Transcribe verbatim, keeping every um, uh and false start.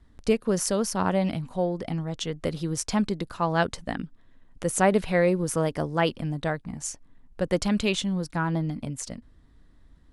Dick was so sodden and cold and wretched that he was tempted to call out to them. The sight of Harry was like a light in the darkness, but the temptation was gone in an instant.